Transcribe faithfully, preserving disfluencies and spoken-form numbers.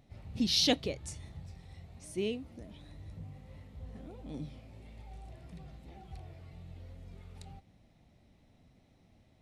He shook it. See? Oh.